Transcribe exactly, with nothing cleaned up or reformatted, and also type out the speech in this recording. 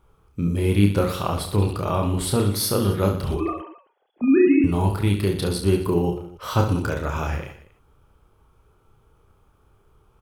میری درخواستوں کا مسلسل رد ہونا نوکری کے جذبے کو ختم کر رہا ہے۔